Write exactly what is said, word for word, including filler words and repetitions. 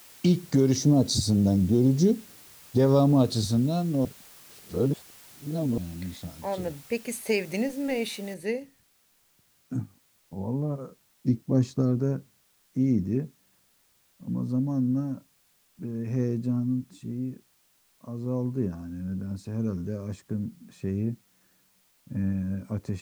ilk görüşme açısından görücü, devamı açısından o öyle yani insan. Anladım. Peki sevdiniz mi eşinizi? Vallahi ilk başlarda iyiydi ama zamanla e, heyecanın şeyi azaldı yani nedense herhalde aşkın şeyi e, ateşi